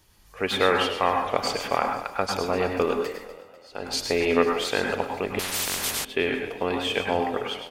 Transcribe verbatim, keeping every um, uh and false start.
Reserves are classified as a liability, since they represent obligations to policyholders.